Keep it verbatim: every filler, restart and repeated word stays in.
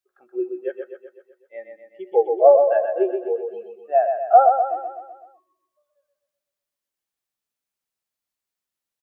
completely different. And people love that. They will eat that up.